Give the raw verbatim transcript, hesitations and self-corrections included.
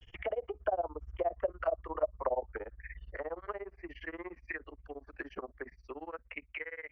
descreditamos que a candidatura própria é uma exigência do povo de João Pessoa, que quer